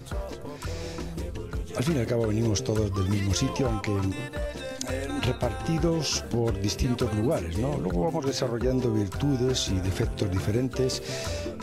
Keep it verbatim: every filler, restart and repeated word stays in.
Al fin y al cabo venimos todos del mismo sitio, aunque eh, repartidos por distintos lugares, ¿no? Luego vamos desarrollando virtudes y defectos diferentes